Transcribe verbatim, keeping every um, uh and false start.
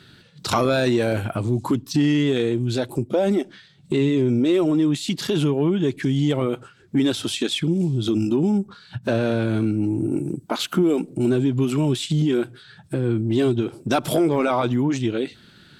travaille à, à vos côtés et vous accompagne. Et, mais on est aussi très heureux d'accueillir une association, Zone Dawn, euh, parce que on avait besoin aussi euh, bien de, d'apprendre la radio, je dirais.